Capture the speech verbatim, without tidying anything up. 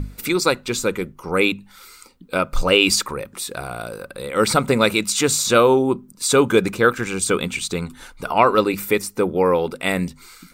It feels like just like a great uh, play script uh, or something. Like it's just so so good. The characters are so interesting. The art really fits the world, and